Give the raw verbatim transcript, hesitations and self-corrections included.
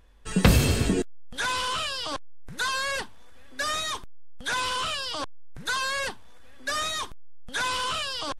Go! Go! Go! Go!